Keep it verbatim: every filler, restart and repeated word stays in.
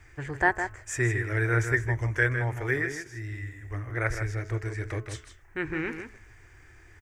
resultat? Sí, la veritat estic molt content, molt feliç i bueno, gràcies a totes i a tots. Uh-huh.